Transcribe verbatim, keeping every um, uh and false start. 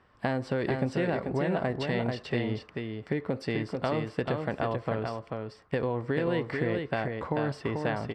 And so you and can so see that can when, see that I change, I change the frequencies, frequencies of the different L F Os, it will really, it will really create, create that chorusy sound.